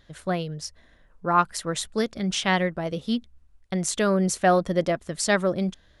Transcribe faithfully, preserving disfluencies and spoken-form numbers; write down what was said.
flames. Rocks were split and shattered by the heat, and stones fell to the depth of several inches.